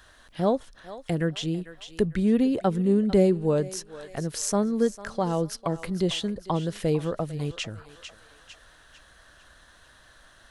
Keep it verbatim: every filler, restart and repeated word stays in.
Health, energy, the beauty of noonday woods and of sunlit clouds are conditioned on the favor of nature.